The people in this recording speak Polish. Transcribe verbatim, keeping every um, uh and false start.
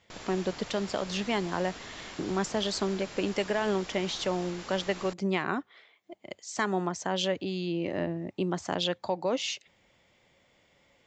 powiem, dotyczące odżywiania, ale masaże są jakby integralną częścią każdego dnia. Samo masaże i, i masaże kogoś.